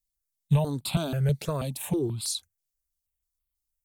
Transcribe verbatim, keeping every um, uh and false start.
Long-term applied force.